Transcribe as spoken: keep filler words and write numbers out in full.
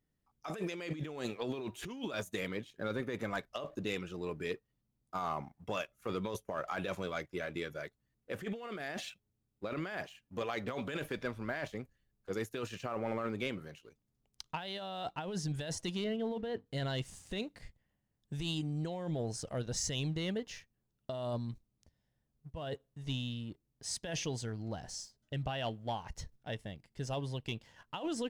I think they may be doing a little too less damage, and I think they can like up the damage a little bit. Um, but for the most part, I definitely like the idea that like, if people want to mash, let them mash, but like don't benefit them from mashing because they still should try to want to learn the game eventually. I uh I was investigating a little bit, and I think the normals are the same damage, um, but the specials are less, and by a lot, I think, because I was looking, I was looking.